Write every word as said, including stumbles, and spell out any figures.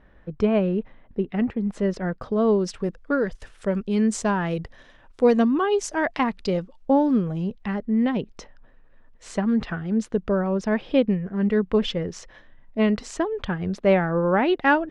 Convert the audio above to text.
By day, the entrances are closed with earth from inside, for the mice are active only at night. Sometimes the burrows are hidden under bushes, and sometimes they are right out